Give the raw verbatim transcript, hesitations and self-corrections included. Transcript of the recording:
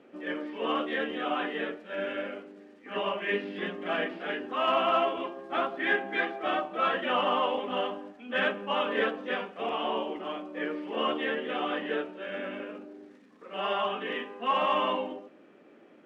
Dem vor dir ja jetzt her, ja bisschen kein sein Tau, das wird gestoppt der Jauna, nicht verliert der Fauna, dem vor dir ja jetzt her. Rally Pau,